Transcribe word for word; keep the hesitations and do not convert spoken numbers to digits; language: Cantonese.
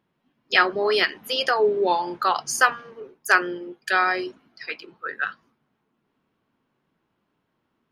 有無人知道旺角深圳街係點去㗎